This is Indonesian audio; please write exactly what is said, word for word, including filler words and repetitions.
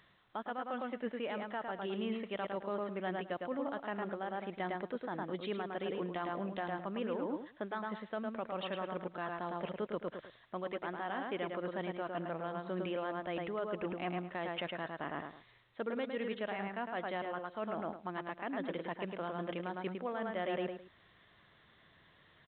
Mahkamah Konstitusi M K pagi ini sekira pukul sembilan tiga puluh akan menggelar sidang putusan uji materi Undang-Undang Pemilu tentang sistem proporsional terbuka atau tertutup. Mengutip antara, sidang putusan itu akan berlangsung di lantai dua gedung M K Jakarta. Sebelumnya juru bicara M K Fajar Laksono mengatakan majelis hakim telah menerima simpulan dari